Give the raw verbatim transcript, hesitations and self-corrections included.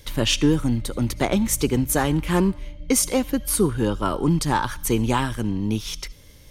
verstörend und beängstigend sein kann, ist er für Zuhörer unter achtzehn Jahren nicht